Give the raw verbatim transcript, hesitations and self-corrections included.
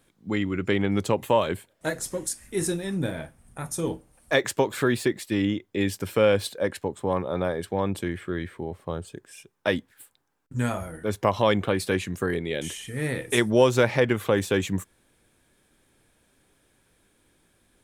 we would have been in the top five. Xbox isn't in there at all. Xbox three sixty is the first Xbox One, and that is one, two, three, four, five, six, eighth. No. That's behind PlayStation three in the end. Shit. It was ahead of PlayStation